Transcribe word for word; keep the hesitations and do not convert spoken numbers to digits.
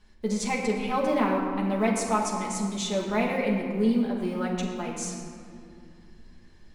The detective held it out, and the red spots on it seemed to show brighter in the gleam of the electric lights.